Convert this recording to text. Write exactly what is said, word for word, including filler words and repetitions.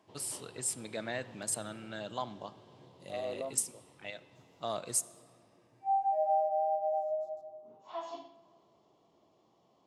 بص، اسم جماد مثلا لمبة. اه آه اسم لمبة. حيوان. اه اسم.